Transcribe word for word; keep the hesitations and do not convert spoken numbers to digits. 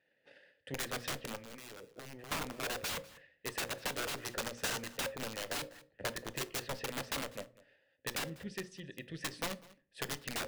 tous les anciens qui m'ont nommé euh, au niveau, au niveau latin, et c'est à partir de là que j'ai commencé à mettre à mon oreille pour écouter essentiellement ça maintenant. Mais parmi tous ces styles et tous ces sons, celui qui m'a